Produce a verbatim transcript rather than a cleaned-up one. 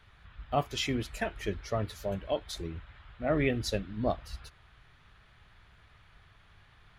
After she was captured trying to find Oxley, Marion sent Mutt to